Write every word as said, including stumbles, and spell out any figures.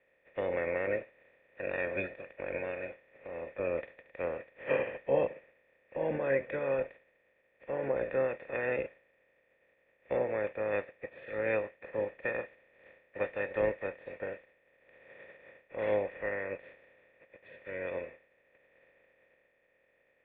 all my money, and I restock my money. Oh god, god. Oh, oh my god, oh my god, I, oh my god, it's real cool cat, but I don't let it back. Oh friends, it's real.